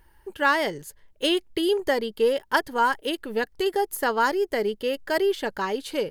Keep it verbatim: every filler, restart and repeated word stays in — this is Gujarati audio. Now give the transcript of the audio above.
ટ્રાયલ્સ એક ટીમ તરીકે અથવા એક વ્યક્તિગત સવારી તરીકે કરી શકાય છે.